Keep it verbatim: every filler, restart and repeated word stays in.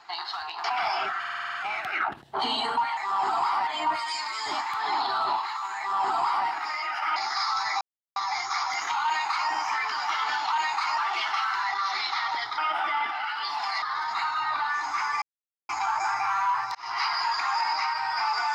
Are you fucking kidding? Do you really, really, really know?